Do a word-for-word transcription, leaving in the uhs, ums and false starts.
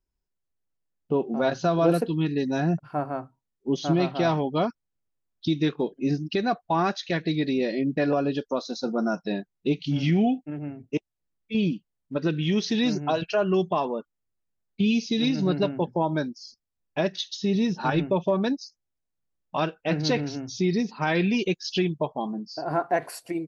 तो हाँ वैसा वाला वैसे। तुम्हें लेना है। हाँ हाँ हाँ उसमें हाँ क्या हाँ होगा कि देखो इनके ना पांच कैटेगरी है इंटेल वाले जो प्रोसेसर बनाते हैं। एक हम्म यू, हम्म हम्म एक पी मतलब you series hmm ultra low power, T hmm series हम्म मतलब हम्म परफॉर्मेंस, एच सीरीज हाई हम्म परफॉर्मेंस, और हम्म एच हम्म हम्म, एक्स हम्म, सीरीज हाईली एक्सट्रीम परफॉर्मेंस। हाँ एक्सट्रीम